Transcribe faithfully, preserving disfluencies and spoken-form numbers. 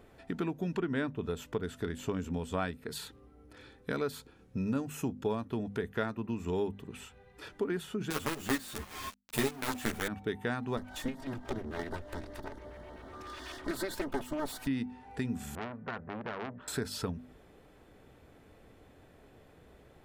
e pelo cumprimento das prescrições mosaicas. Elas não suportam o pecado dos outros. Por isso, Jesus disse: quem não tiver pecado, atire a primeira pedra. Existem pessoas que têm verdadeira obsessão